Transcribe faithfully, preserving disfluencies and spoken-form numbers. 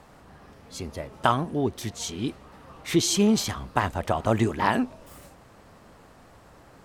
现在当务之急是先想办法找到柳兰。